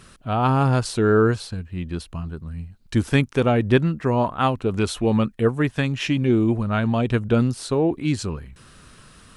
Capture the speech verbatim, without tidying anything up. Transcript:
"Ah, sir," said he despondently, "to think that I didn't draw out of this woman everything she knew when I might have done so easily."